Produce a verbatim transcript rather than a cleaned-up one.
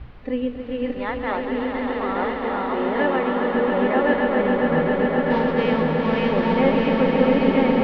ഞാൻ വേറെ വഴി